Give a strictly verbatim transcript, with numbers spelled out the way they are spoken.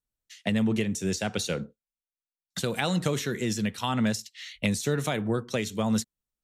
And then we'll get into this episode. So Ellen Kocher is an economist and certified workplace wellness